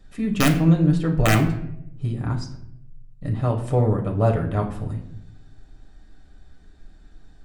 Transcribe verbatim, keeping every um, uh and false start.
"Few gentlemen, Mister Blount?" he asked, and held forward a letter doubtfully.